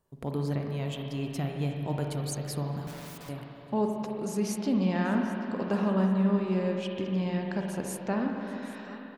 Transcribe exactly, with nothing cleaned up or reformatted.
podozrenie, že dieťa je obeťou sexuálneho násilia? Od zistenia k odhaleniu je vždy nejaká cesta.